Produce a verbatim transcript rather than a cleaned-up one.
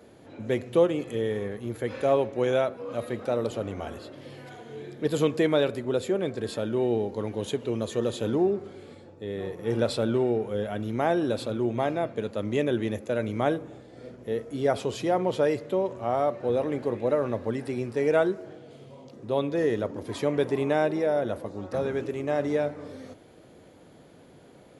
vector eh, infectado pueda afectar a los animales. Esto es un tema de articulación entre salud, con un concepto de una sola salud, eh, es la salud eh, animal, la salud humana, pero también el bienestar animal, eh, y asociamos a esto a poderlo incorporar a una política integral donde la profesión veterinaria, la facultad de veterinaria,